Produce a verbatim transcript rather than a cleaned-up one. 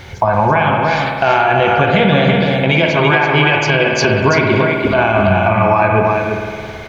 final round, uh, and they put him in, and he got to he got, he got to, to break it. Um, I don't know why, but